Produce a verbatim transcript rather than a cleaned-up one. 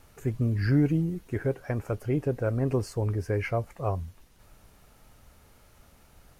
Der Jury gehört ein Vertreter der Mendelssohn-Gesellschaft an.